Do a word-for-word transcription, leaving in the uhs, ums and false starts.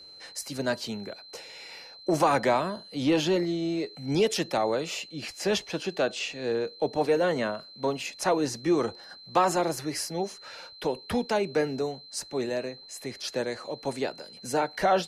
Stephena Kinga. Uwaga, jeżeli nie czytałeś i chcesz przeczytać opowiadania bądź cały zbiór Bazar Złych Snów, to tutaj będą spoilery z tych czterech opowiadań. Za każdym